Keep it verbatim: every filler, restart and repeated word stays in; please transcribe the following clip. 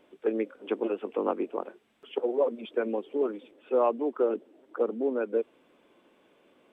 termic începând de săptămâna viitoare. Și-au luat niște măsuri să aducă cărbune de